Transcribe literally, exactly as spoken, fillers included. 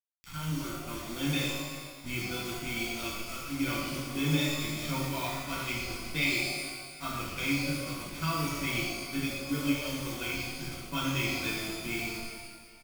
kind of limit the ability of, you know, to limit and choke off funding to states on the basis of a policy that is really unrelated to the funding that is being